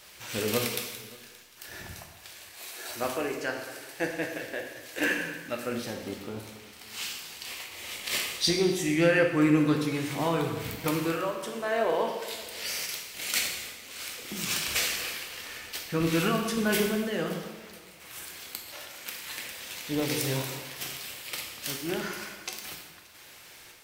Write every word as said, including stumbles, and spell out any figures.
여러분, 막걸리 잔 막걸리 잔도 있고요. 지금 주변에 보이는 것 중에서 어휴, 병들은 엄청나요. 병들은 엄청나게 많네요. 이거 보세요. 여기요.